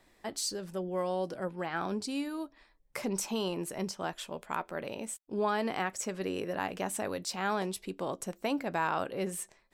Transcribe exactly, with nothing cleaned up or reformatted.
much of the world around you contains intellectual property. One activity that I guess I would challenge people to think about is